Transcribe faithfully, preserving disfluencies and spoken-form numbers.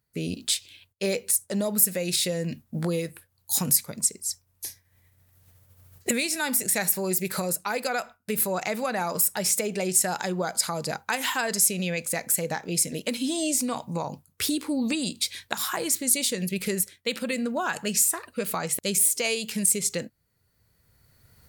Beach. It's an observation with consequences. The reason I'm successful is because I got up before everyone else. I stayed later. I worked harder. I heard a senior exec say that recently, and he's not wrong. People reach the highest positions because they put in the work. They sacrifice. They stay consistent.